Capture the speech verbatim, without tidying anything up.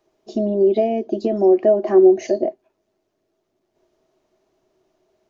کی میمیره دیگه مرده و تموم شده.